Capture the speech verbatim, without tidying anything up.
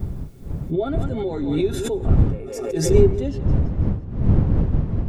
One of the more useful updates is the addition